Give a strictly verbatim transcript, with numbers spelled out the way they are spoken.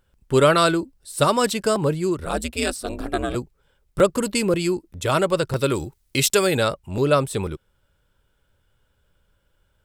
పురాణాలు, సామాజిక మరియు రాజకీయ సంఘటనలు, ప్రకృతి మరియు జానపద కథలు ఇష్టమైన మూలాంశములు.